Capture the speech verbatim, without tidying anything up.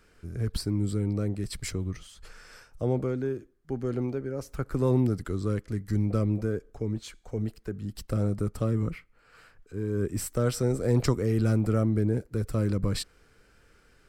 hepsinin üzerinden geçmiş oluruz. Ama böyle bu bölümde biraz takılalım dedik. Özellikle gündemde komik, komik de bir iki tane detay var. Ee, isterseniz en çok eğlendiren beni detayla başlayalım.